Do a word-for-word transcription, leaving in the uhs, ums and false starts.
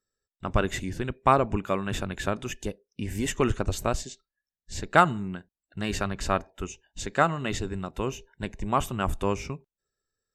να παρεξηγηθώ, είναι πάρα πολύ καλό να είσαι ανεξάρτητος και οι δύσκολες καταστάσεις σε κάνουν να είσαι ανεξάρτητος, σε κάνουν να είσαι δυνατός, να εκτιμάς τον εαυτό σου